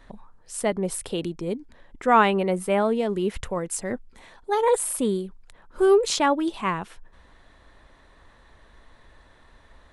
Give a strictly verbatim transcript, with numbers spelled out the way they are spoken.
said Miss Katydid, drawing an azalea leaf towards her. "Let us see. Whom shall we have?"